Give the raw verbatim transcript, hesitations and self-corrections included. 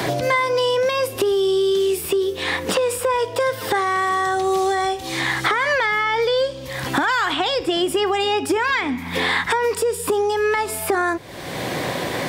My name is Daisy, just like the flower. Hi, Molly. Oh, hey, Daisy, what are you doing? I'm just singing my song.